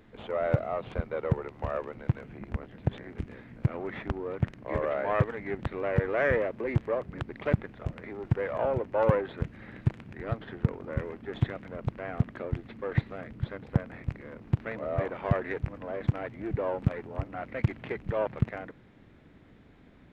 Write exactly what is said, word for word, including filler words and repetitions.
So I, I'll send that over to Marvin, and if he wants to see it, then, uh, I wish you would. All give right. it to Marvin and give it to Larry. Larry, I believe, brought me the clippings on it. He was there. All the boys, the, the youngsters over there, were just jumping up and down because it's first thing. Since then, uh, Freeman well, made a hard hit one last night. Udall made one. And I think it kicked off a kind of